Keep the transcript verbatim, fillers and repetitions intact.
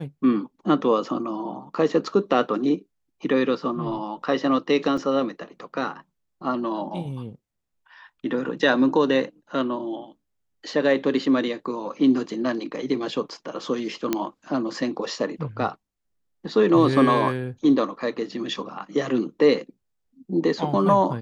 はい。うん。あとは、その、会社作った後に、いろいろそうん。の、会社の定款定めたりとか、あの、ええいろいろ、じゃあ向こうで、あの、社外取締役をインド人何人か入れましょうっつったら、そういう人の、あの選考したりうん。とか、そういうのをそのええインドの会計事務所がやるんで、で、そあ、このはいはい。